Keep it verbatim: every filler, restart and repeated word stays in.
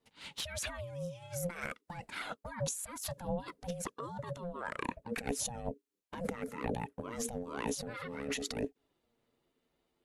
Here's how you use that. Like, we're obsessed with the what because all about the why. Okay, so I've got that a bit. Why's the why? So much more interesting.